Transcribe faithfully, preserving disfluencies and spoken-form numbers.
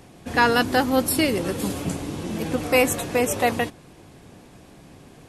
কালারটা হচ্ছে দেখুন একটু পেস্ট পেস্ট টাইপের